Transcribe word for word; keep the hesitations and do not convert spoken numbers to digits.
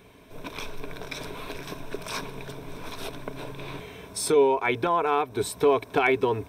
So I don't have the stock tied on